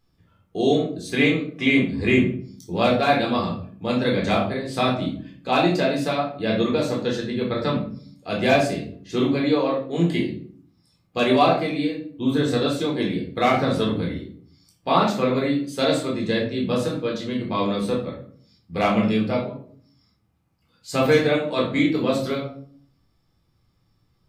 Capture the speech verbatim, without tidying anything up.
ओम श्रीं क्लीं ह्रीं वरदाय नमः मंत्र का जाप करें। साथ ही काली चालीसा या दुर्गा सप्तशती के प्रथम अध्याय से शुरू करिए और उनके परिवार के लिए, दूसरे सदस्यों के लिए प्रार्थना जरूर करिए। पांच फरवरी सरस्वती जयंती बसंत पंचमी के पावन अवसर पर ब्राह्मण देवता को सफेद रंग और पीत वस्त्र